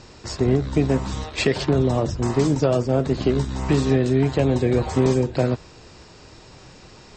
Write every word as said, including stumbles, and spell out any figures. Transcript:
Bir də şəkli lazımdır, icazədir ki, biz veririk, yenə də yoxlayırıq.